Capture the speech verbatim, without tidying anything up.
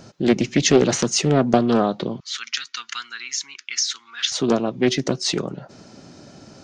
L'edificio della stazione è abbandonato, soggetto a vandalismi e sommerso dalla vegetazione.